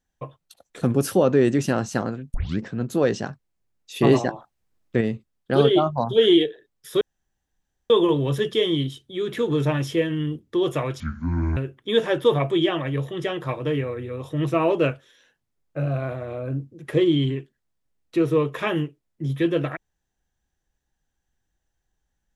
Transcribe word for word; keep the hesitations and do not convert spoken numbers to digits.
很不错，对，就想想可能做一下，学一下，啊，对，然所以后刚好，所以这个我是建议 YouTube 上先多找几个，因为它的做法不一样嘛，有烘箱烤的，有有红烧的，呃，可以就是说看你觉得哪